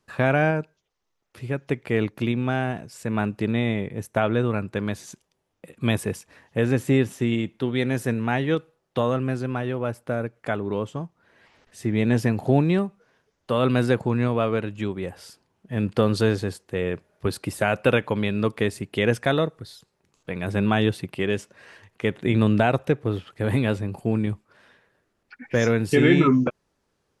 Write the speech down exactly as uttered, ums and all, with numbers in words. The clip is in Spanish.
Jara, fíjate que el clima se mantiene estable durante meses, eh, meses. Es decir, si tú vienes en mayo, todo el mes de mayo va a estar caluroso. Si vienes en junio, todo el mes de junio va a haber lluvias. Entonces, este, pues quizá te recomiendo que si quieres calor, pues vengas en mayo. Si quieres que inundarte, pues que vengas en junio. Pero en Quiero sí, inundar.